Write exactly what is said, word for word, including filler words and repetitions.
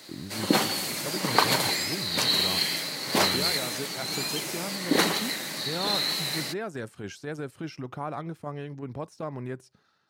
Ich habe ihn noch gar nicht gesehen, oder? Ja, ja, erst seit sechs Jahren in der Küche. Ja, sehr, sehr frisch. Sehr, sehr frisch. Lokal angefangen irgendwo in Potsdam und jetzt